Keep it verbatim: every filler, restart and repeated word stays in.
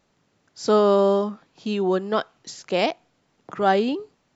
so he will not scared crying